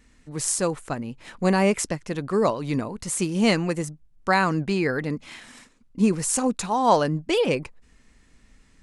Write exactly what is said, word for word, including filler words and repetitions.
It was so funny when I expected a girl, you know, to see him with his brown beard, and he was so tall and big.